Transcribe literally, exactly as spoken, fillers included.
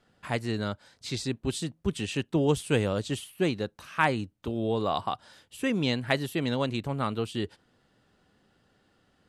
孩子呢，其实不是不只是多睡，而是睡得太多了哈。睡眠，孩子睡眠的问题通常都是